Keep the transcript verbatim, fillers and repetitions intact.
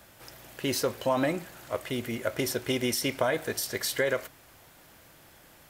piece of plumbing, a, P V, a piece of P V C pipe that sticks straight up